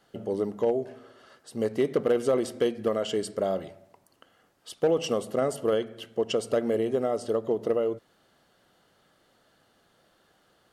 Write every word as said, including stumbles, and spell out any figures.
pozemkov sme tieto prevzali späť do našej správy. Spoločnosť Transprojekt počas takmer jedenásť rokov trvajú